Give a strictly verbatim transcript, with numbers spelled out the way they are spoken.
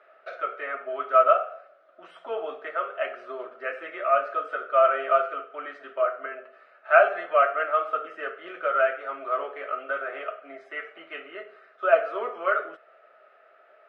करते हैं बहुत ज्यादा, उसको बोलते हैं हम एग्जॉस्ट। जैसे कि आजकल सरकारें, आजकल पुलिस डिपार्टमेंट, हेल्थ डिपार्टमेंट हम सभी से अपील कर रहा है कि हम घरों के अंदर रहें अपनी सेफ्टी के लिए। सो एग्जॉस्ट वर्ड